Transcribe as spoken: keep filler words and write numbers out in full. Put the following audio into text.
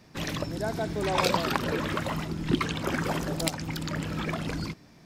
Mira acá toda la